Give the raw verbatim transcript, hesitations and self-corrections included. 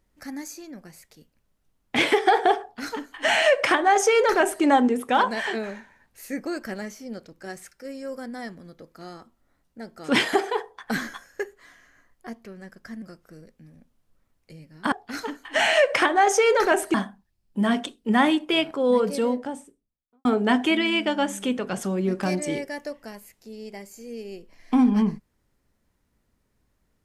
悲しいのが好き。悲しいのが好きなんですか？かな、うん。すごい悲しいのとか、救いようがないものとか、なんか、あとなんか韓国の映画あ、悲しいのが好き。あ、泣き、泣いてこう泣ける、浄化す、うん、泣うーける映画が好きとん、かそういう泣ける映感じ。画とか好きだし、うんうあ、ん。